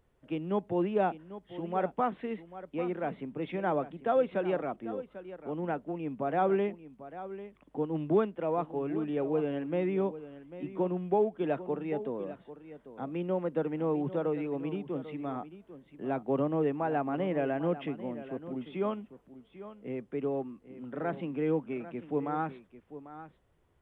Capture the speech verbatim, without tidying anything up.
que no podía sumar pases, y ahí Racing presionaba, quitaba y salía rápido, con una Acuña imparable, con un buen trabajo de Luli Agüed en el medio, y con un Bou que las corría todas. A mí no me terminó de gustar hoy Diego Milito, encima la coronó de mala manera la noche con su expulsión, eh, pero Racing creo que, que fue más